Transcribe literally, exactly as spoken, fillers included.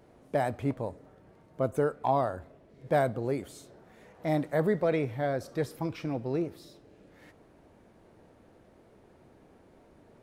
bad people, but there are bad beliefs. And everybody has dysfunctional beliefs.